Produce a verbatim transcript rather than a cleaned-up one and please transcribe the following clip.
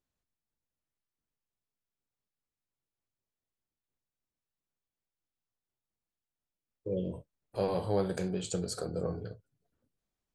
اه. آه، هو اللي كان بيشتم اسكندراني.